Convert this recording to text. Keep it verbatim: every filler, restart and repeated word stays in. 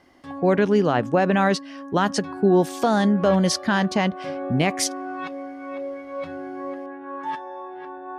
quarterly live webinars, lots of cool, fun bonus content. Next